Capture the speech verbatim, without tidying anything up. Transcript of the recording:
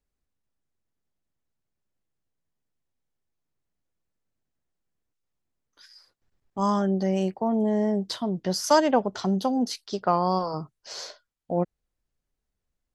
아, 근데 이거는 참 몇 살이라고 단정 짓기가